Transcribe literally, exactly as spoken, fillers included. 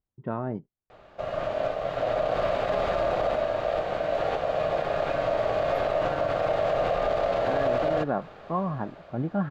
จอยเออก็เลยแบบก็หัดตอนนี้ก็